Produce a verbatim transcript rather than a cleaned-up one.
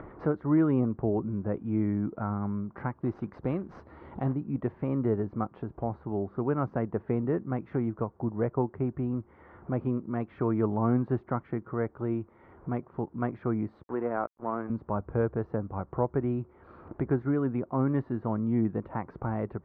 So it's really important that you um, track this expense and that you defend it as much as possible. So when I say defend it, make sure you've got good record keeping, making make sure your loans are structured correctly, make for, make sure you split out loans by purpose and by property, because really the onus is on you, the taxpayer, to